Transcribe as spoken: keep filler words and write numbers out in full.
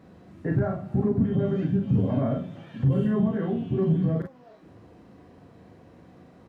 এটা পুরোপুরিভাবে নিষিদ্ধ, আবার ধর্মীয়ভাবেও পুরোপুরিভাবে